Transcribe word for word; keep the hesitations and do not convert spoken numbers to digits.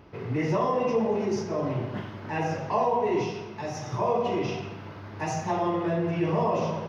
نظام جمهوری اسلامی از آبش، از خاکش، از توانمندی‌هاش